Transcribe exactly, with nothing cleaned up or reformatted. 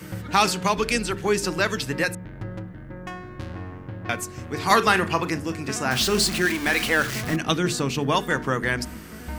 House Republicans are poised to leverage the debt cuts, with hardline Republicans looking to slash Social Security, Medicare, and other social welfare programs.